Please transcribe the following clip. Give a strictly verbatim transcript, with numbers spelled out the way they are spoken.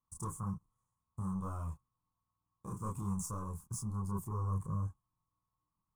it's different. And uh, like Ian said, sometimes I feel like uh,